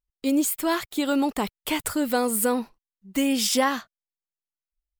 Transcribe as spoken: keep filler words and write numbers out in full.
Une histoire qui remonte à quatre-vingts ans, déjà.